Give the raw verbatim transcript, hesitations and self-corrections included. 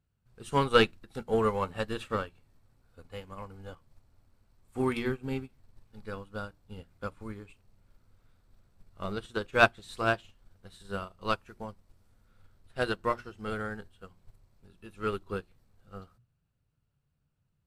This one's like, it's an older one. Had this for like, damn, I don't even know. Four years maybe? I think that was about, yeah, about four years. Um, this is the Traxxas Slash. This is an electric one. It has a brushless motor in it, so it's, it's really quick. Uh,